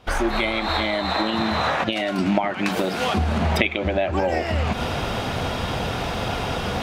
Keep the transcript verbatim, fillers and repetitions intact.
the game and bring in Martin to take over that role.